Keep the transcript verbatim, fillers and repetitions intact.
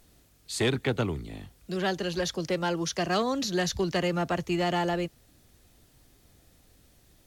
Ser Catalunya. Nosaltres l'escoltem al Buscar Raons, l'escoltarem a partir d'ara a la